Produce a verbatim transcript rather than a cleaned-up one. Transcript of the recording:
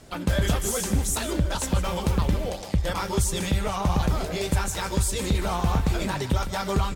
And then the way you move salute, that's what I want. Them I go see me run. Haters can go see me run. Inna the club, you go run.